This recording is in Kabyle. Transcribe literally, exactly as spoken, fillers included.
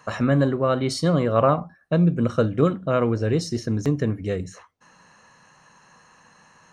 Ṛeḥman Alweɣlisi yeɣra am Ibn Xeldun ɣer uḍris di temdint n Bgayet.